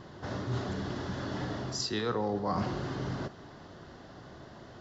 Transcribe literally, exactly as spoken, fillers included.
серова